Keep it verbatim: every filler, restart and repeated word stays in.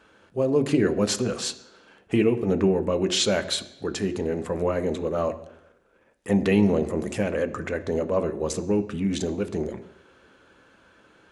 Why, look here, what's this? He had opened the door by which sacks were taken in from wagons without, and dangling from the cathead projecting above it was the rope used in lifting them.